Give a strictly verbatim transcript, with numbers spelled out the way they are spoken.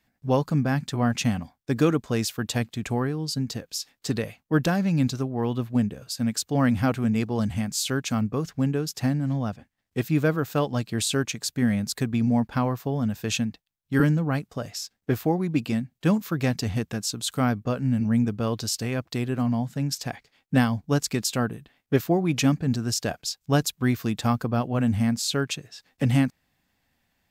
Welcome back to our channel, the go-to place for tech tutorials and tips. Today, we're diving into the world of Windows and exploring how to enable enhanced search on both Windows ten and eleven. If you've ever felt like your search experience could be more powerful and efficient, you're in the right place. Before we begin, don't forget to hit that subscribe button and ring the bell to stay updated on all things tech. Now, let's get started. Before we jump into the steps, let's briefly talk about what enhanced search is. Enhanced